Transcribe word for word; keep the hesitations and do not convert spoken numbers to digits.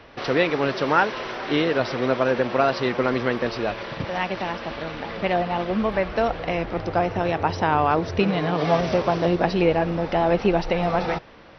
hecho bien, que hemos hecho mal, y la segunda parte de temporada seguir con la misma intensidad. Perdona que te haga esta pregunta, pero en algún momento eh, por tu cabeza había pasado, Agustín, en algún momento cuando ibas liderando cada vez ibas teniendo más ventaja.